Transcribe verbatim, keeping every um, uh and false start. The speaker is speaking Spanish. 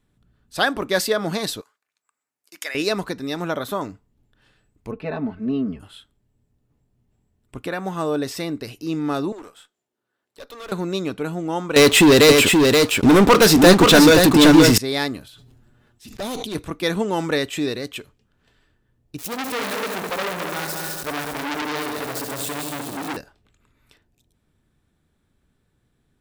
¿Saben por qué hacíamos eso? Y creíamos que teníamos la razón. Porque éramos niños. Porque éramos adolescentes, inmaduros. Ya tú no eres un niño, tú eres un hombre hecho y derecho. Hecho y derecho. Y no me importa si estás no escuchando esto y tienes dieciséis años. Si estás aquí es porque eres un hombre hecho y derecho. Y tienes que dejar de culpar a los demás por la familia y de la situación en tu vida.